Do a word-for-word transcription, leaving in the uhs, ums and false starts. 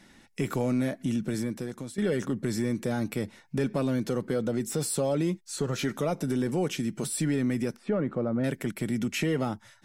e con il Presidente del Consiglio e il Presidente anche del Parlamento Europeo David Sassoli. Sono circolate delle voci di possibili mediazioni con la Merkel che riduceva